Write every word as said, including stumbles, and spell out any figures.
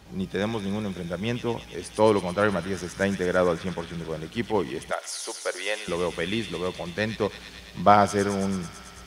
ni tenemos ningún enfrentamiento, es todo lo contrario. Matías está integrado al cien por ciento con el equipo y está súper bien, lo veo feliz, lo veo contento, va a ser un,